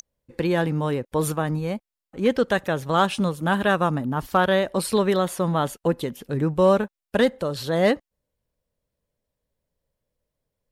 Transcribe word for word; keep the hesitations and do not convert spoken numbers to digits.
prijali moje pozvanie. Je to taká zvláštnosť, nahrávame na fare, oslovila som vás otec Ľubor, pretože